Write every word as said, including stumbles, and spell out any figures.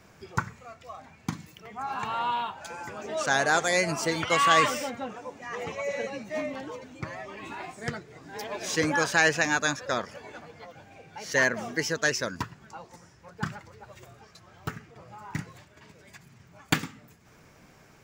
Sa natin, cinco size. cinco size ang atang score. Servisyo Tyson.